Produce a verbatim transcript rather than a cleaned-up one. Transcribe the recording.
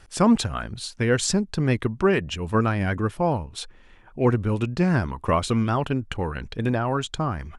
Sometimes they are sent to make a bridge over Niagara Falls, or to build a dam across a mountain torrent in an hour's time.